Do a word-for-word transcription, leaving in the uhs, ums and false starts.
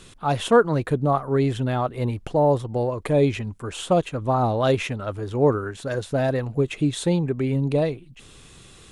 I certainly could not reason out any plausible occasion for such a violation of his orders as that in which he seemed to be engaged.